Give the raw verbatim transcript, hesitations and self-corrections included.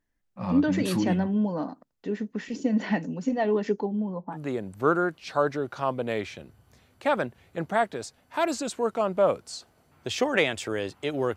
嗯，都是以前的木了，就是不是现在的木。现在如果是公木的话 The inverter charger combination. Kevin, in practice, how does this work on boats? The short answer is it works